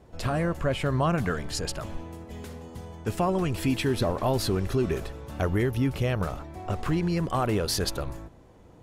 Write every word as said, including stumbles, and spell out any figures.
tire pressure monitoring system. The following features are also included: a rear view camera, a premium audio system,